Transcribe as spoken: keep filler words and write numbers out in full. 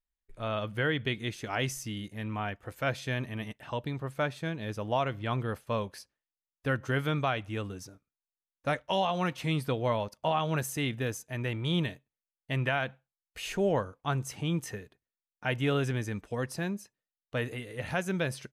a very big issue I see in my profession and helping profession is a lot of younger folks, they're driven by idealism. They're like, oh, I want to change the world. Oh, I want to save this. And they mean it. And that pure, untainted idealism is important, but it, it hasn't been